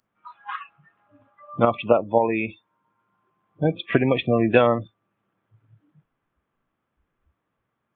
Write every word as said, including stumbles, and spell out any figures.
And after that volley, that's pretty much nearly done.